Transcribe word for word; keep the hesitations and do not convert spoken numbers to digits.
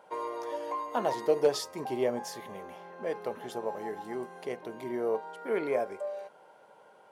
αναζητώντας την κυρία Μητσιχνίνη, με τον Χρήστο Παπαγεωργίου και τον κύριο Σπύρο Ηλιάδη.